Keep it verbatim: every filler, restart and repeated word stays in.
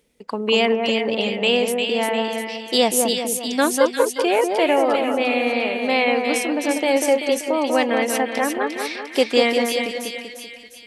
se convierten en bestias y así. No sé por qué, pero me, me gusta bastante ese tipo, bueno, esa trama que tienen.